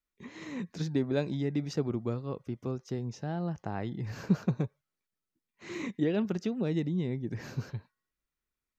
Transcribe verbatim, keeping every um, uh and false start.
Terus dia bilang iya dia bisa berubah kok, people change. Salah, tai. Ya kan percuma jadinya gitu.